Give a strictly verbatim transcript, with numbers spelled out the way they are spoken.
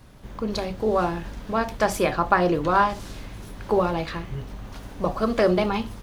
คุณจอยกลัวว่าจะเสียเขาไปหรือว่ากลัวอะไรคะบอกเพิ่มเติมได้ไหม